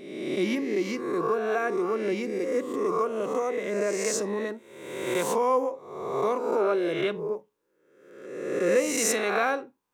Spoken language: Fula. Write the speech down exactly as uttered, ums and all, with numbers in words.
yimɓe yiɗɓe gollade wonno yimɓe ƴettuɓe gollotoɓe e nder guesa mumen defowo gorko walla debbo to leydi Sénégal